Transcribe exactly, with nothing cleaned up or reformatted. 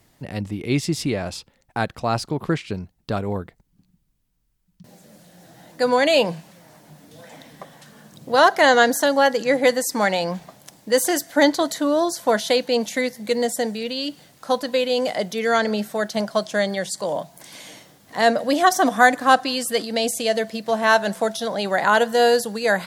and the A C C S at classical christian dot org. Good morning. Welcome. I'm so glad that you're here this morning. This is Parental Tools for Shaping Truth, Goodness, and Beauty, Cultivating a Deuteronomy four ten Culture in Your School. Um, we have some hard copies that you may see other people have. Unfortunately, we're out of those. We are